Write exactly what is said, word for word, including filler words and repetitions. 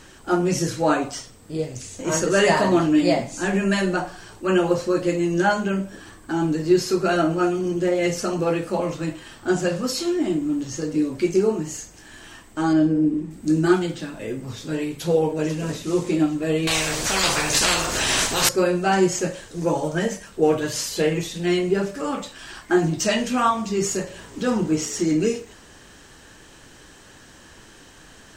and Missus White. Yes, it's a very common name. Yes. I remember when I was working in London, and they used to, uh, one day somebody called me and said, "What's your name?" And I said, "Digo, Kitty Gomez." And the manager, it was very tall, very nice looking, and very uh, was going by. He said, "Gomez, what a strange name you've got." And he turned round, he said, "Don't be silly.